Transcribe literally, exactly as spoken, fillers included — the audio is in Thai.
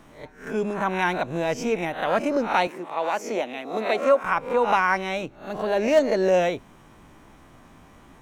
คือมึงทำงานกับมืออาชีพไงแต่ว่าที่มึงไปคือภาวะเสี่ยงไงมึงไปเที่ยวผับเที่ยวบาร์ไงมันคนละเรื่องกันเลย